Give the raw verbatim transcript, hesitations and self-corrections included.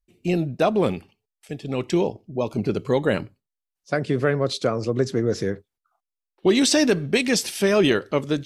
in Dublin. Fintan O'Toole, welcome to the program. Thank you very much, John. It's lovely to be with you. Well, you say the biggest failure of the